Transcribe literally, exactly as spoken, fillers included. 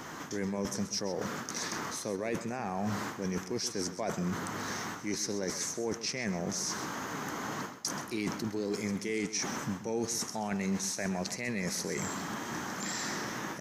remote control. So right now, when you push this button, you select four channels. It will engage both awnings simultaneously.